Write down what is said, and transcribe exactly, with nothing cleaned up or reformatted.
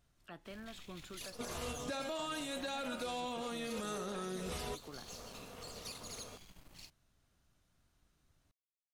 Atén les consultes دوای دردای من